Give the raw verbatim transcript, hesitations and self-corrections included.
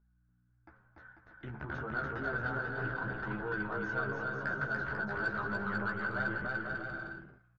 Impuso la tolerancia, el cultivo y manzanos, transformó la economía nacional.